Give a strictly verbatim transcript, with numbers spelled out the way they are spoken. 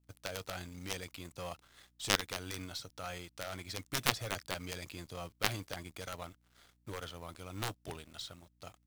herättää jotain mielenkiintoa Sörkänlinnassa tai, tai ainakin sen pitäisi herättää mielenkiintoa vähintäänkin Keravan nuorisovankilan Nuppulinnassa, mutta